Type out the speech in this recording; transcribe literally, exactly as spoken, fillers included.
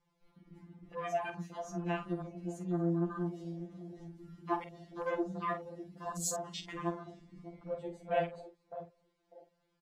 What you expect?